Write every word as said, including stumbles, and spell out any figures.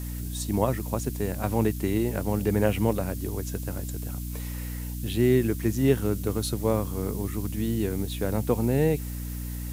six mois, je crois, c'était avant l'été, avant le déménagement de la radio, et cetera, et cetera. J'ai le plaisir de recevoir aujourd'hui M. Alain Tornet.